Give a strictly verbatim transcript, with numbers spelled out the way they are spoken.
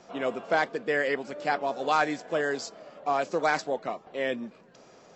You know, the fact that they're able to cap off a lot of these players, uh, it's their last World Cup. And